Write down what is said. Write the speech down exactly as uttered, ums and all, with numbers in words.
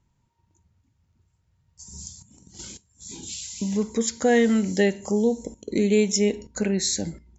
выпускаем d club lady крыса